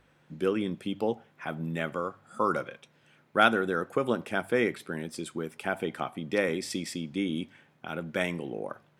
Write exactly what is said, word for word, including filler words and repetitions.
billion people have never heard of it. Rather, their equivalent cafe experience is with Cafe Coffee Day, C C D, out of Bangalore.